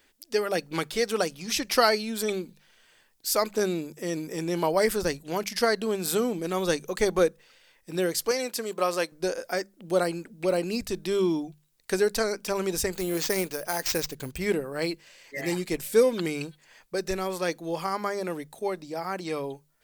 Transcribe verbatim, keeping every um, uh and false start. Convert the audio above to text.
they were like, my kids were like, you should try using something. And, and then my wife was like, why don't you try doing Zoom? And I was like, okay, but, and they're explaining it to me, but I was like, the, I, what I, what I need to do, because they're t- telling me the same thing you were saying, to access the computer, right? Yeah. And then you could film me. But then I was like, well, how am I going to record the audio